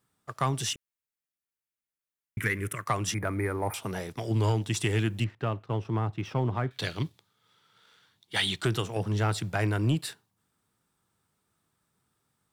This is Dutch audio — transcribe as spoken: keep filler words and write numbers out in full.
accountancy. Ik weet niet of de accountancy daar meer last van heeft. Maar onderhand is die hele digitale transformatie zo'n hype-term. Ja, je kunt als organisatie bijna niet